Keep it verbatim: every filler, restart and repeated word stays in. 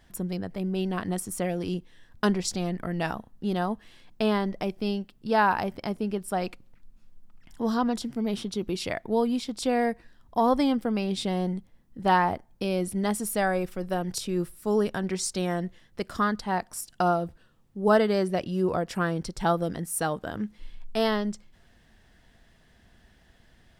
something that they may not necessarily understand or know, you know? And I think, yeah, I, th- I think it's like, well, how much information should we share? Well, you should share all the information that is necessary for them to fully understand the context of what it is that you are trying to tell them and sell them. And